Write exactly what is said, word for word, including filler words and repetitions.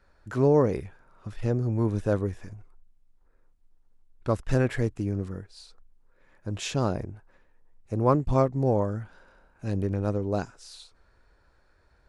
glory of him who moveth everything, doth penetrate the universe, and shine in one part more, and in another less.